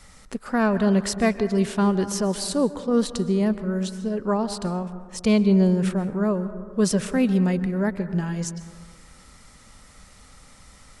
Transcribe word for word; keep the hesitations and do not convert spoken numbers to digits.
The crowd unexpectedly found itself so close to the emperors that Rostov, standing in the front row, was afraid he might be recognized.